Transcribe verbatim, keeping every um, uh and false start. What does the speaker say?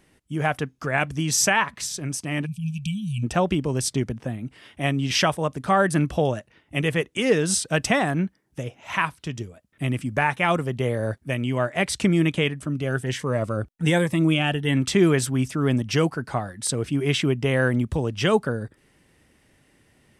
you have to grab these sacks and stand in front of the D and tell people this stupid thing. And you shuffle up the cards and pull it. And if it is a ten, they have to do it. And if you back out of a dare, then you are excommunicated from Darefish forever. The other thing we added in, too, is we threw in the Joker card. So if you issue a dare and you pull a Joker,